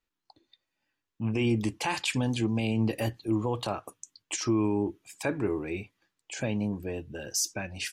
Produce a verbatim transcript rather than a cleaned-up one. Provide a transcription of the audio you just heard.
The detachment remained at Rota through February, training with the Spanish